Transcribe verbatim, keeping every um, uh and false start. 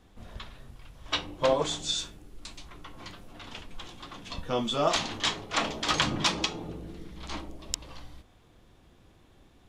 Posts. Comes up.